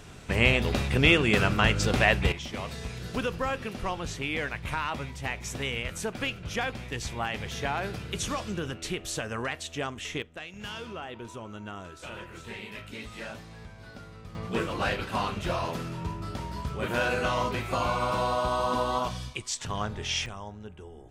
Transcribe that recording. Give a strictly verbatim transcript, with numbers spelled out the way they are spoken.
Handle. Cornelia and her mates have had their shot. With a broken promise here and a carbon tax there, it's a big joke, this Labor show. It's rotten to the tip, so the rats jump ship. They know Labor's on the nose. So Christina kid ya with a Labor con job. We've heard it all before. It's time to show them the door.